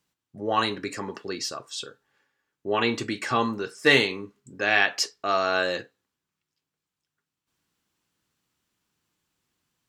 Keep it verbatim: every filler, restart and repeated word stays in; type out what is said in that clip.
wanting to become a police officer, wanting to become the thing that uh,